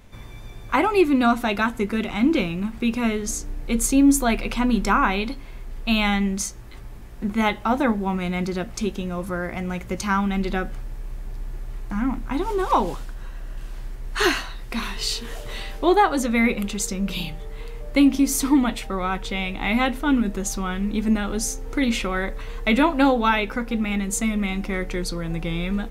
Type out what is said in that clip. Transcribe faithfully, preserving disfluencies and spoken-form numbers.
I don't even know if I got the good ending, because it seems like Akemi died, and that other woman ended up taking over, and like the town ended up, I don't, I don't know. Gosh. Well, that was a very interesting game. Thank you so much for watching. I had fun with this one, even though it was pretty short. I don't know why Crooked Man and Sandman characters were in the game.